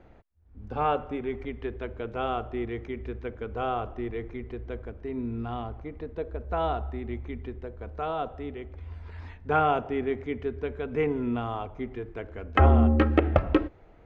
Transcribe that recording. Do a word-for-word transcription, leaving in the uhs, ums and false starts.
धा तिरे किट तक धा तिरे किट तक धा तिरे किट तक तिन्ना किट तक ता तिरे किट तक ता तिरे धा तिरे किट तक धिन्ना किट तक धा।